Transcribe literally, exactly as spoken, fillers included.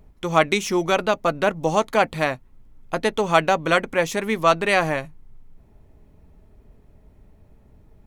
ਤੁਹਾਡੀ ਸ਼ੂਗਰ ਦਾ ਪੱਧਰ ਬਹੁਤ ਘੱਟ ਹੈ ਅਤੇ ਤੁਹਾਡਾ ਬਲੱਡ ਪ੍ਰੈਸ਼ਰ ਵੀ ਵੱਧ ਰਿਹਾ ਹੈ।